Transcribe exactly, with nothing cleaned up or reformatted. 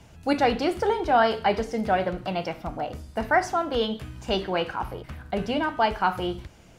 which I do still enjoy, I just enjoy them in a different way. The first one being takeaway coffee. I do not buy coffee